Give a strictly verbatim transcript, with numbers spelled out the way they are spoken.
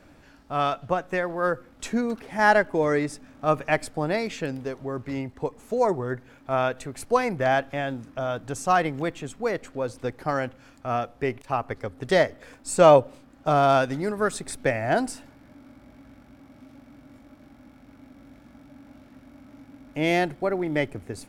Uh, but there were two categories of explanation that were being put forward uh, to explain that, and uh, deciding which is which was the current uh, big topic of the day. So uh, the universe expands, and what do we make of this